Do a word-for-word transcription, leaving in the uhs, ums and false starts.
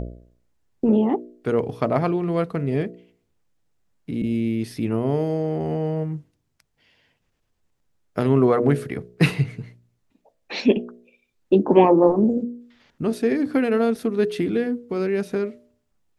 ¿Ya? Pero ojalá algún lugar con nieve. Y si no, algún lugar muy frío. ¿Y como a dónde? No sé, en general al sur de Chile podría ser.